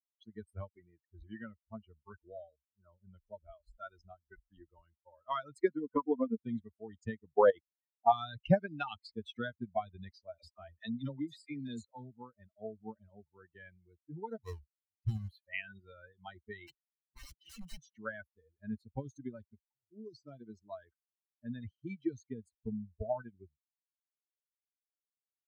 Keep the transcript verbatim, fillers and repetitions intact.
actually gets the help he needs, because if you're going to punch a brick wall, you know, in the clubhouse, that is not good for you going forward. All right, let's get to a couple of other things before we take a break. Uh, Kevin Knox gets drafted by the Knicks last night, and you know we've seen this over and over and over again with whatever teams fans uh, it might be. He gets drafted, and it's supposed to be like the coolest night of his life, and then he just gets bombarded with